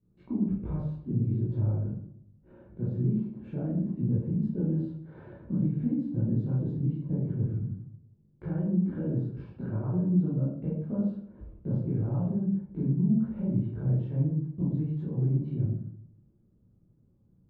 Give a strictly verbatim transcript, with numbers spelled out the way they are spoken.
gut passt in diese Tage. Das Licht scheint in der Finsternis, und die Finsternis hat es nicht ergriffen. Kein grelles Strahlen, sondern etwas, das gerade genug Helligkeit schenkt, um sich zu orientieren.